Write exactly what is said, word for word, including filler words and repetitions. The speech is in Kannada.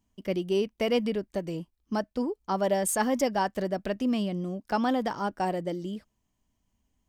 ಅನೇಕರಿಗೆ ತೆರೆದಿರುತ್ತದೆ ಮತ್ತು ಅವರ ಸಹಜ ಗಾತ್ರದ ಪ್ರತಿಮೆಯನ್ನು ಕಮಲದ ಆಕಾರದಲ್ಲಿ